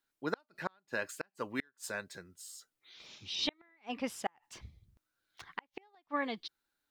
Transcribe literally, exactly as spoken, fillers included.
Without the context, that's a weird sentence. Shimmer and cassette. I feel like we're in a